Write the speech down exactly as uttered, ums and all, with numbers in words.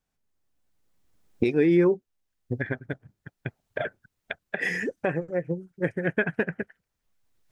Chị người yêu.